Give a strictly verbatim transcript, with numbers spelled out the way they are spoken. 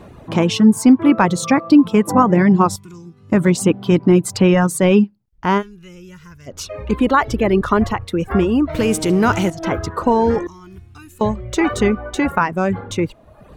simply by distracting kids while they're in hospital. Every sick kid needs T L C. And there you have it. If you'd like to get in contact with me, please do not hesitate to call on oh four two two, two five oh, two three.